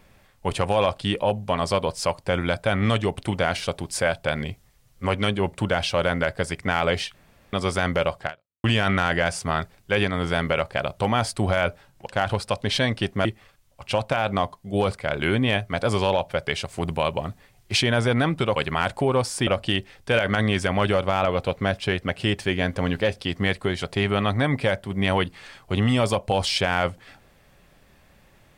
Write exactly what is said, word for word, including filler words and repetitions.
hogyha valaki abban az adott szakterületen nagyobb tudásra tud szert tenni, vagy nagyobb tudással rendelkezik nála, és az az ember akár Julian Nagelsmann, legyen az az ember akár a Thomas Tuchel, kárhoztatni senkit, mert a csatárnak gólt kell lőnie, mert ez az alapvetés a futballban. És én ezért nem tudok, hogy Marco Rossi, aki tényleg megnézi a magyar válogatott meccseit, meg hétvégente mondjuk egy-két mérkőzés a tévőnek, nem kell tudnia, hogy, hogy mi az a passáv,